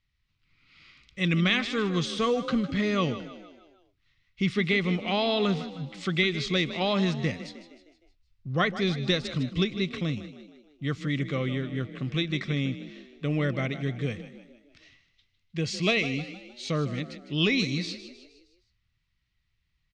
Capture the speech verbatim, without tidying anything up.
And the master was so compelled, he forgave him all, his, forgave the slave all his debts. Wipe his debts completely clean. You're free to go. You're, you're completely clean. Don't worry about it. You're good. The slave servant leaves,